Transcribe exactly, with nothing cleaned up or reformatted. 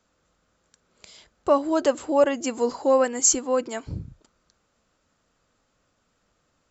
погода в городе волхово на сегодня